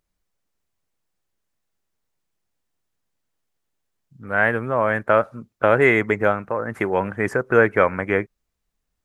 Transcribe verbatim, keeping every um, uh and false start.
Đấy đúng rồi, tớ tớ thì bình thường tôi chỉ uống thì sữa tươi kiểu mấy cái